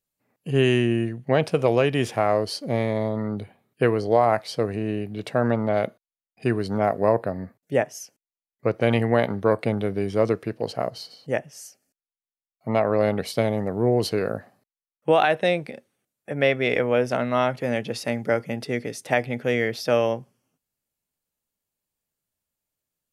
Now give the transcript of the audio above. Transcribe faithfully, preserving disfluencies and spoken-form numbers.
He went to the lady's house and it was locked, so he determined that he was not welcome. Yes. But then he went and broke into these other people's houses. Yes. I'm not really understanding the rules here. Well, I think maybe it was unlocked and they're just saying broke into because technically you're still...